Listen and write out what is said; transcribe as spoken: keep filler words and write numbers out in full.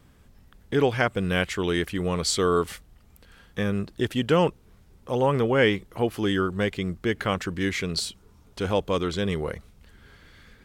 It'll happen naturally if you want to serve. And if you don't, along the way, hopefully you're making big contributions to help others anyway.